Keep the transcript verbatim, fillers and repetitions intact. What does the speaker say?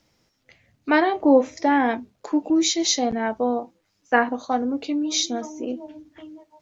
منم گفتم کو گوش شنوا، زهرا خانومو که میشناسی